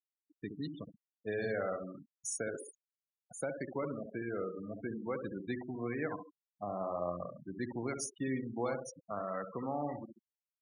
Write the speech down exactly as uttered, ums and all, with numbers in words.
équipe. Et euh, ça fait quoi de monter, euh, de monter une boîte et de découvrir, euh, de découvrir ce qu'est une boîte, euh, comment